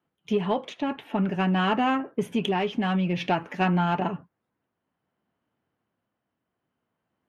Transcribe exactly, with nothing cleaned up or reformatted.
Die Hauptstadt von Granada ist die gleichnamige Stadt Granada.